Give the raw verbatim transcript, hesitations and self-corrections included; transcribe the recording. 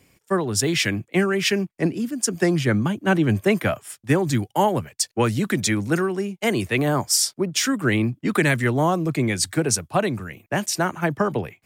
fertilization, aeration, and even some things you might not even think of. They'll do all of it, while you can do literally anything else. With TruGreen, you can have your lawn looking as good as a putting green. That's not hyperbole.